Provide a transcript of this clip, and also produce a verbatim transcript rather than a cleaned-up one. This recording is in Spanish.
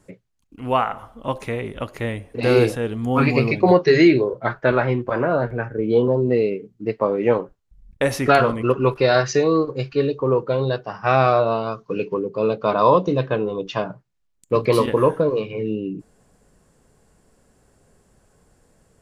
Wow, ok, ok. Debe Sí, ser muy, porque muy es que bueno. como te digo, hasta las empanadas las rellenan de, de pabellón. Es Claro, lo, icónico. lo que hacen es que le colocan la tajada, le colocan la caraota y la carne mechada. Lo que no Ya. colocan es el,